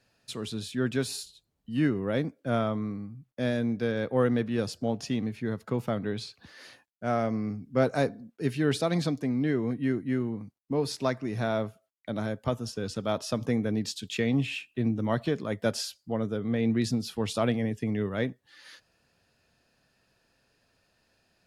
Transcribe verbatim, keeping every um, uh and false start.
resources. You're just you, right? Um, and uh, or maybe a small team if you have co-founders. Um, but I, if you're starting something new, you you most likely have an hypothesis about something that needs to change in the market. Like that's one of the main reasons for starting anything new, right?